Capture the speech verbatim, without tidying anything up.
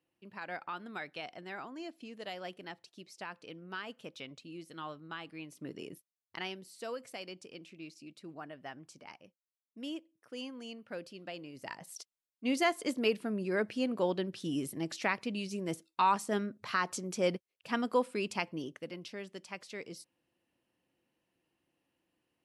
powder on the market, and there are only a few that I like enough to keep stocked in my kitchen to use in all of my green smoothies. And I am so excited to introduce you to one of them today. Meet Clean Lean Protein by Nuzest. Nuzest is made from European golden peas and extracted using this awesome, patented, chemical-free technique that ensures the texture is